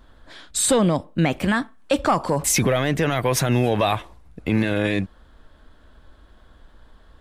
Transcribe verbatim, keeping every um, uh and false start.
Sono Mecna e Coco. Sicuramente è una cosa nuova in...